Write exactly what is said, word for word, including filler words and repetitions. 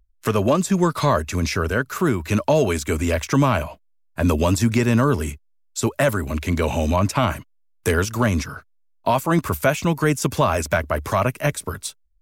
For the ones who work hard to ensure their crew can always go the extra mile, and the ones who get in early so everyone can go home on time, there's Grainger, offering professional-grade supplies backed by product experts